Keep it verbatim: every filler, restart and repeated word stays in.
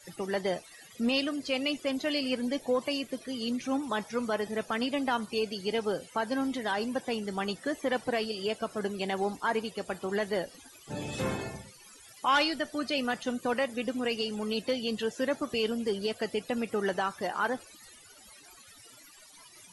அறிவிக்கப்பட்டுள்ளது. மேலும் சென்னை சென்ட்ரலில் இருந்து கோட்டயத்துக்கு இன்றும் மற்றும் வருகிற பனிரெண்டாம் தேதி இரவு பதினொன்று ஐம்பத்தைந்து மணிக்கு சிறப்பு ரயில் இயக்கப்படும் எனவும் அறிவிக்கப்பட்டுள்ளது. ஆயுத பூஜை மற்றும் தொடர் விடுமுறையை முன்னிட்டு இன்று சிறப்பு பேருந்து இயக்க திட்டமிட்டுள்ளதாக அரசு